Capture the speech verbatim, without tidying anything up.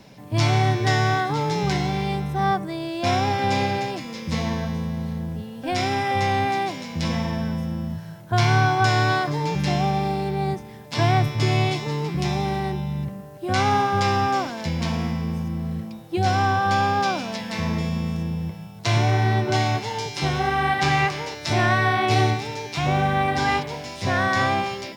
In the wings of the angels, the angels, oh, what a fate is resting in your hands, your hands. And when we're trying, and we're trying,